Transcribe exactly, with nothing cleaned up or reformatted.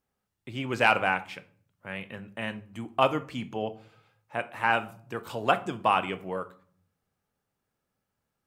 he was out of action, right? And and do other people have, have their collective body of work